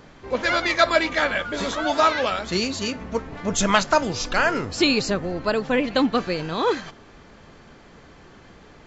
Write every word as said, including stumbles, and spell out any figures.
La teva amiga americana, vés a saludar-la. Sí, sí, pot, potser m'està buscant. Sí, segur, per oferir-te un paper, no?